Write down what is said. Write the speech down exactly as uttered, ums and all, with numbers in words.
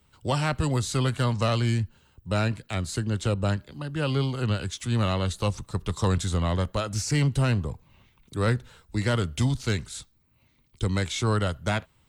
What happened with Silicon Valley Bank and Signature Bank, it might be a little you know, extreme and all that stuff with cryptocurrencies and all that, but at the same time, though, right, we got to do things to make sure that that